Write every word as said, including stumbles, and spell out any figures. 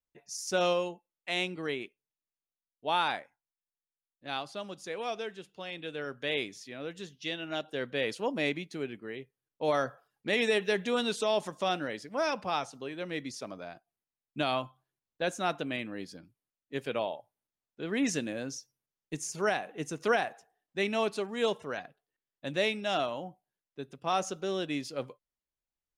so angry. Why? Now, some would say, well, they're just playing to their base. You know, they're just ginning up their base. Well, maybe to a degree. Or maybe they're, they're doing this all for fundraising. Well, possibly. There may be some of that. No, that's not the main reason, if at all. The reason is it's threat. It's a threat. They know it's a real threat. And they know that the possibilities of